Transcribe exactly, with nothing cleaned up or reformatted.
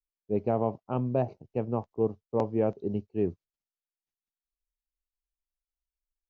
Fe gafodd ambell gefnogwr brofiad unigryw.